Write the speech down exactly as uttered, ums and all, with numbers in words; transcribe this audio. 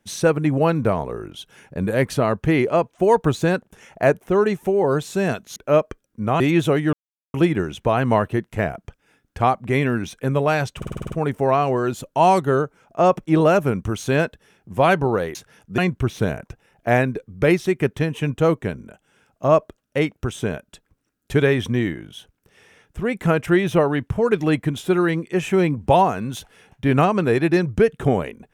seventy-one dollars, and X R P up four percent at thirty-four cents, up nine. These are your leaders by market cap. Top gainers in the last twenty-four hours: Augur up eleven percent, Viberate nine percent, and Basic Attention Token up eight percent. Today's news. Three countries are reportedly considering issuing bonds denominated in Bitcoin.